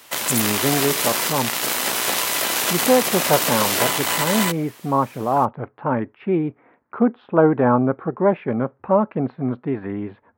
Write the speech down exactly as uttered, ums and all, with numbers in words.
Using this dot com. Researchers have found that the Chinese martial art of Tai Chi could slow down the progression of Parkinson's disease